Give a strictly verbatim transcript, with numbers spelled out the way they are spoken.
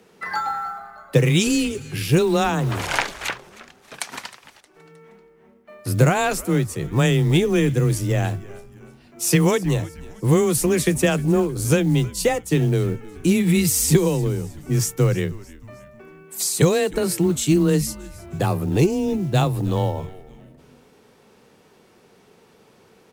Три желания. Здравствуйте, мои милые друзья! Сегодня вы услышите одну замечательную и веселую историю. Все это случилось давным-давно.